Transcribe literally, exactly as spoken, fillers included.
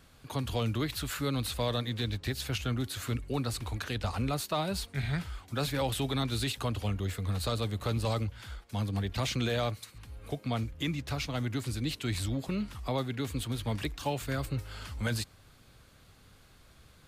Kontrollen durchzuführen, und zwar dann Identitätsfeststellungen durchzuführen, ohne dass ein konkreter Anlass da ist. Mhm. Und dass wir auch sogenannte Sichtkontrollen durchführen können. Das heißt, wir können sagen, machen Sie mal die Taschen leer, gucken mal in die Taschen rein. Wir dürfen sie nicht durchsuchen, aber wir dürfen zumindest mal einen Blick drauf werfen. Und wenn sich